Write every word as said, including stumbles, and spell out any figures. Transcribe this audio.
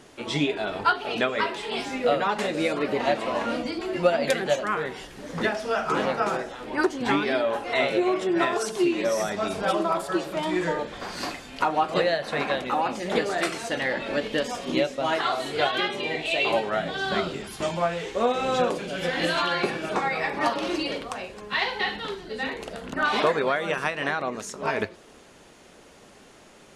G O. Okay, no H. You're not going to be able to get that wrong. But I'm going to try. That's what I thought. G O A S T O I D. I walked, oh, in, yeah, that's what you gotta do. I walked into the student center with this yep, slide on. All right, thank you. Somebody. Oh. Sorry, I probably need it. I have headphones in the back. Kobe, why are you hiding out on the side?